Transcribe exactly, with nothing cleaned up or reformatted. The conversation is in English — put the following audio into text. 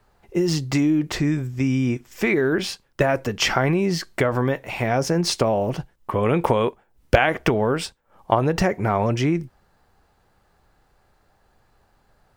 is due to the fears that the Chinese government has installed, quote unquote, backdoors on the technology.